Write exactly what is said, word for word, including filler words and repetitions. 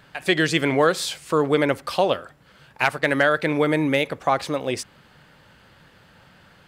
That figure's even worse for women of color. African American women make approximately